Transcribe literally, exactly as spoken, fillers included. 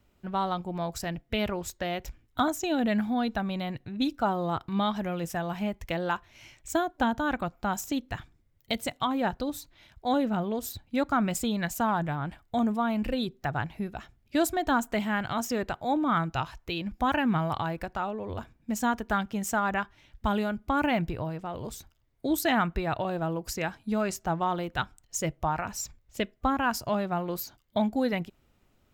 vallankumouksen perusteet. Asioiden hoitaminen vikalla mahdollisella hetkellä saattaa tarkoittaa sitä, että se ajatus, oivallus, joka me siinä saadaan, on vain riittävän hyvä. Jos me taas tehdään asioita omaan tahtiin paremmalla aikataululla, me saatetaankin saada paljon parempi oivallus, useampia oivalluksia, joista valita se paras. Se paras oivallus on kuitenkin